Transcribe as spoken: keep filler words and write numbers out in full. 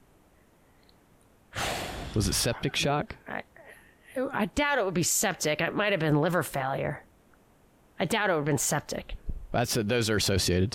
Was it septic shock? I, I doubt it would be septic. It might have been liver failure. I doubt it would have been septic. That's a, those are associated.